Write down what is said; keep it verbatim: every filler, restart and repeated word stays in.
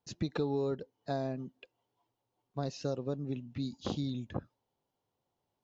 Speak a word, and my servant will be healed.